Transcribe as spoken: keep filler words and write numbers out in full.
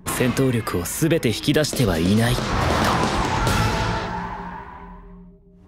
戦闘力を全て引き出してはいないと。